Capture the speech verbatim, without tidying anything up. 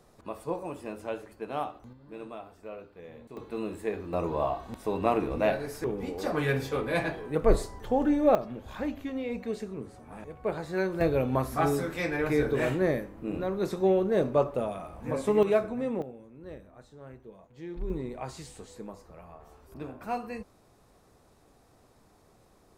まあそうかもしれない。最初来てな、目の前走られて取ってるのにセーフになるわ。そうなるよね。ピッチャーも嫌でしょうね。やっぱり盗塁はもう配球に影響してくるんですよね。やっぱり走られないからまっすぐ系とかね、なるべくそこをねバッター、まあその役目もね足の人は十分にアシストしてますから。でも完全に